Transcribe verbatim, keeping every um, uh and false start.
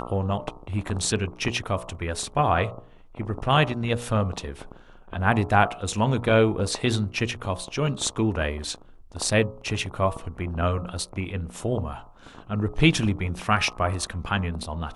or not he considered Chichikov to be a spy, he replied in the affirmative, and added that as long ago as his and Chichikov's joint school days, the said Chichikov had been known as the informer, and repeatedly been thrashed by his companions on that